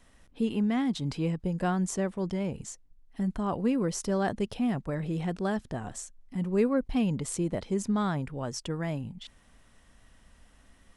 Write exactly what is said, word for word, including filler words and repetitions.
He imagined he had been gone several days, and thought we were still at the camp where he had left us, and we were pained to see that his mind was deranged.